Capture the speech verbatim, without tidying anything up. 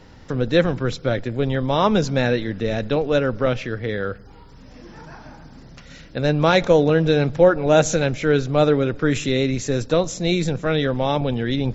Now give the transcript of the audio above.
From a different perspective, when your mom is mad at your dad, don't let her brush your hair. And then Michael learned an important lesson I'm sure his mother would appreciate. He says, don't sneeze in front of your mom when you're eating